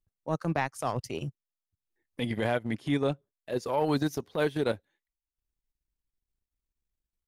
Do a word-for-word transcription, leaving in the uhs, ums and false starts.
Welcome back, Salty. Thank you for having me, Keela. As always, it's a pleasure to